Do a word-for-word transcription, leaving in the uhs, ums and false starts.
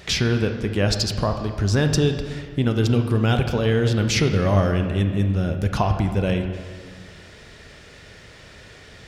sure that the guest is properly presented. You know, there's no grammatical errors, and I'm sure there are in, in, in the, the copy that I